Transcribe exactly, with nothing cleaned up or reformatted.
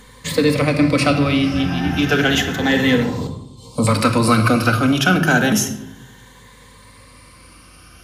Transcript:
Wtedy trochę tempo siadło i, i, i dograliśmy to na jeden jeden. Warta Poznań kontra Chojniczanka, remis.